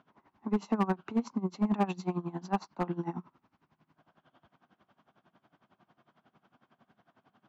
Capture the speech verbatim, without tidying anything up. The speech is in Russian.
Веселая песня, день рождения, застольная.